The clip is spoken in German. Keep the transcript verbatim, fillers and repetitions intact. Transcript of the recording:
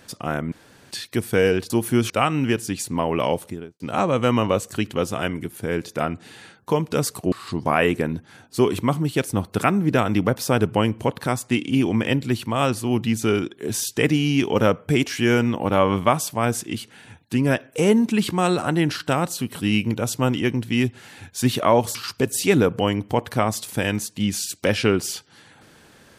einem gefällt. So fürs dann wird sich's Maul aufgerissen. Aber wenn man was kriegt, was einem gefällt, dann kommt das große Schweigen. So, ich mache mich jetzt noch dran wieder an die Webseite boing podcast punkt de, um endlich mal so diese Steady oder Patreon oder was weiß ich Dinger endlich mal an den Start zu kriegen, dass man irgendwie sich auch spezielle Boing Podcast Fans die Specials